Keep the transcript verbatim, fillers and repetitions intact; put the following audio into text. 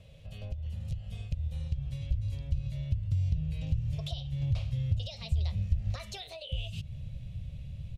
오케이, 드디어 다 했습니다. 바스티온 살리기.